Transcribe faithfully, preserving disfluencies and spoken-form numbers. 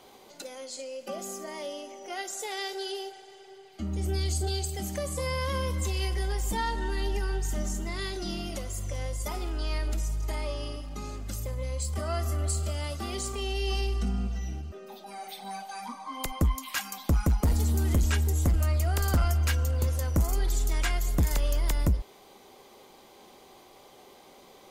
На живе своих касаний ты знаешь мне, что сказать, и голоса в моем сознании рассказали мне мысли твои. Представляю, что замышляешь ты. Хочешь, можешь сесть на самолет, ты меня забудешь на расстоянии.